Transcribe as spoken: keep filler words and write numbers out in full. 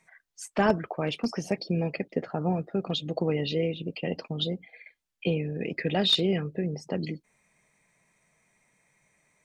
stable, quoi. Et je pense que c'est ça qui me manquait peut-être avant un peu quand j'ai beaucoup voyagé, j'ai vécu à l'étranger et, euh, et que là j'ai un peu une stabilité.